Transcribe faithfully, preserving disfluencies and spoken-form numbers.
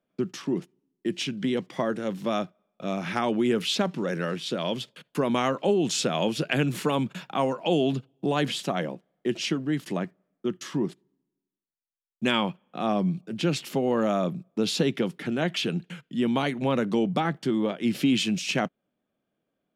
the truth. It should be a part of uh, uh, how we have separated ourselves from our old selves and from our old lifestyle. It should reflect the truth. Now, um, just for uh, the sake of connection, you might want to go back to uh, Ephesians chapter